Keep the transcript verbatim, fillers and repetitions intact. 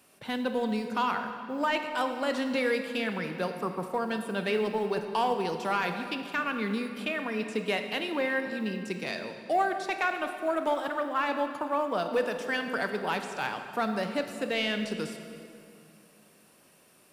Dependable new car. Like a legendary Camry built for performance and available with all-wheel drive, you can count on your new Camry to get anywhere you need to go. Or check out an affordable and reliable Corolla with a trim for every lifestyle, from the hip sedan to the